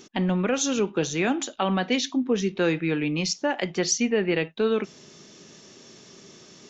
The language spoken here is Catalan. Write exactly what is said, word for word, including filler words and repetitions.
En nombroses ocasions, el mateix compositor i violinista exercí de director d'orquestra.